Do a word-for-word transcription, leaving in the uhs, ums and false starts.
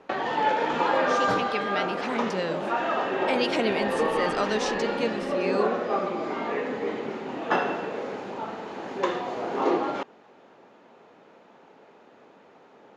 She can't give him any kind of any kind of instances, although she did give a few.